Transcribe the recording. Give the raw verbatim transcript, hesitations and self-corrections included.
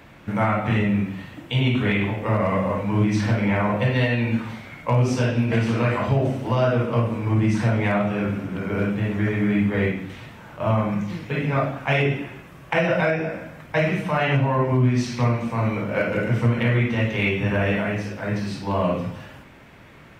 not been any great uh, movies coming out, and then all of a sudden there's like a whole flood of, of movies coming out that have, that have been really, really great. Um, but you know, I, I, I, I could find horror movies from from uh, from every decade that I, I, I just love.